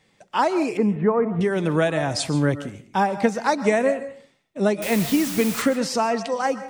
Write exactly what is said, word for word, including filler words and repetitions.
I enjoyed hearing the red ass from Ricky because I, I get it. Like, and he's been criticized like